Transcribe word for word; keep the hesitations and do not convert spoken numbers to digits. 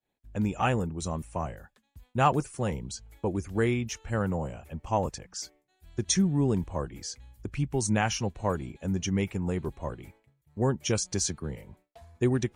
and the island was on fire. Not with flames, but with rage, paranoia, and politics. The two ruling parties, the People's National Party and the Jamaican Labour Party, weren't just disagreeing. They were